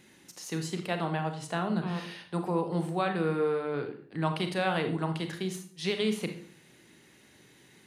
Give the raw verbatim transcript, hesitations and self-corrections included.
C'est aussi le cas dans Mare of Easttown. Mmh. Donc, on voit le, l'enquêteur et, ou l'enquêtrice gérer ses